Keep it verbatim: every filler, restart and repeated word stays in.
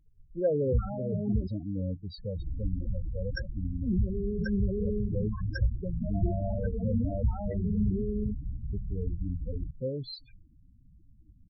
Yeah, well, uh, something to discuss from the athletic team. Which was the first.